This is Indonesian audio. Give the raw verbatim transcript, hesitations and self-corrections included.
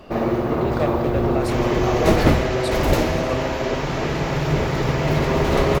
Jadi kalau kita berhasil